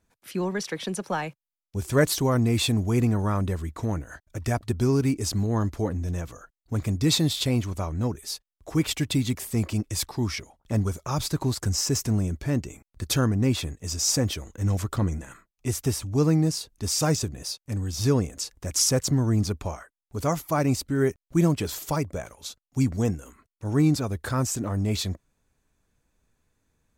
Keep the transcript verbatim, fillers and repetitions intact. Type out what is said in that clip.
Fuel restrictions apply. With threats to our nation waiting around every corner, adaptability is more important than ever. When conditions change without notice, quick strategic thinking is crucial. And with obstacles consistently impending, determination is essential in overcoming them. It's this willingness, decisiveness, and resilience that sets Marines apart. With our fighting spirit, we don't just fight battles, we win them. Marines are the constant our nation